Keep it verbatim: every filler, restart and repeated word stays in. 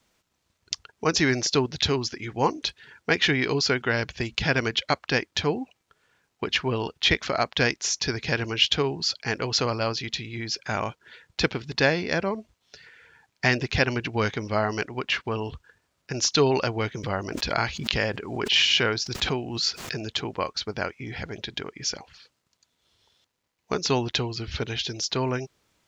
Once you've installed the tools that you want, make sure you also grab the C A D Image Update tool, which will check for updates to the C A D Image tools and also allows you to use our Tip of the Day add-on, and the C A D Image Work Environment, which will install a work environment to Archicad, which shows the tools in the toolbox without you having to do it yourself. Once all the tools have finished installing,